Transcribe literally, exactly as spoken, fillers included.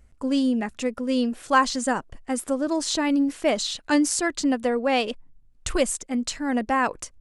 Gleam after gleam flashes up as the little shining fish, uncertain of their way, twist and turn about.